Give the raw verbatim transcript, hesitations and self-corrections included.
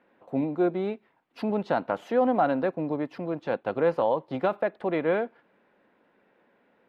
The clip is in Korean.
공급이 충분치 않다. 수요는 많은데 공급이 충분치 않다. 그래서 기가팩토리를